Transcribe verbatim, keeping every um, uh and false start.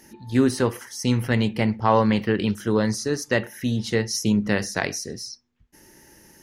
use of symphonic and power metal influences that feature synthesizers.